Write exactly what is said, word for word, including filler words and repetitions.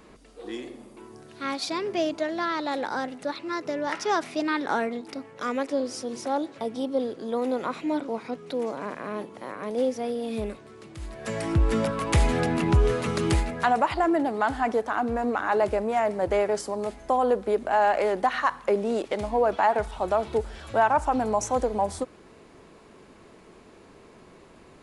ليه؟ عشان بيدل على الأرض واحنا دلوقتي واقفين على الأرض. عملت الصلصال أجيب اللون الأحمر وأحطه عليه زي هنا. أنا بحلم إن المنهج يتعمم على جميع المدارس، وإن الطالب يبقى ده حق ليه إن هو يبقى عارف حضارته ويعرفها من مصادر موثوقة.